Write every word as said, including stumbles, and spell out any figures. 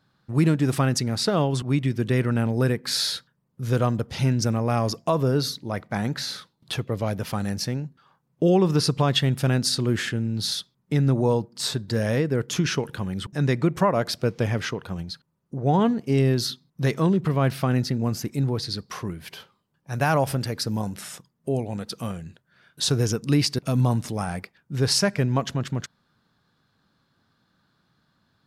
We don't do the financing ourselves. We do the data and analytics that underpins and allows others, like banks, to provide the financing. All of the supply chain finance solutions in the world today, there are two shortcomings, and they're good products, but they have shortcomings. One is they only provide financing once the invoice is approved, and that often takes a month all on its own. So there's at least a month lag. The second, much, much, much